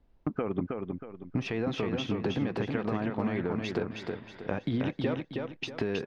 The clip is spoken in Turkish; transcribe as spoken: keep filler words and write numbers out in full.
Sordum, sordum, sordum. Şeyden sormuştum dedim ya tekrardan aynı konuya geliyorum işte. işte. Ya iyilik yap, yap işte